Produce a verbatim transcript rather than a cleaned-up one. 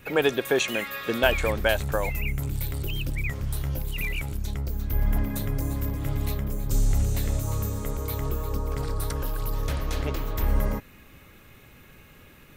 Committed to fishermen, the Nitro and Bass Pro.